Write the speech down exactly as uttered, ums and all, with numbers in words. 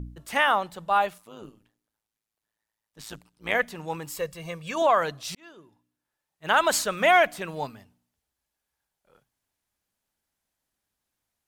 the town to buy food. The Samaritan woman said to him, "You are a Jew, and I'm a Samaritan woman.